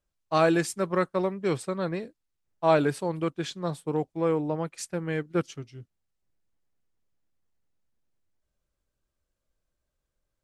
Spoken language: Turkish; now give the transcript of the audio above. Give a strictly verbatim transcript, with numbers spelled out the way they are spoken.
Ailesine bırakalım diyorsan hani ailesi on dört yaşından sonra okula yollamak istemeyebilir çocuğu.